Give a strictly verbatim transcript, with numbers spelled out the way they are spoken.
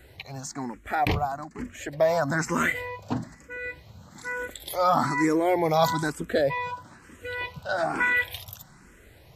And it's gonna pop right open. Shabam, there's like, oh, the alarm went off, but that's okay. Uh,